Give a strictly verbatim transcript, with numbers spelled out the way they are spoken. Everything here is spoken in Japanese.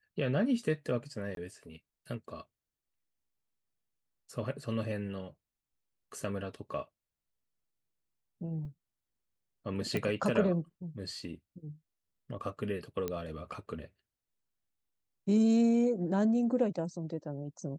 いや、何してってわけじゃないよ、別に。なんか、そ、その辺の草むらとか、うん。まあ、虫がいたら隠れ、うん虫、うんまあ、隠れるところがあれば隠れ。ええ何人ぐらいで遊んでたのいつも。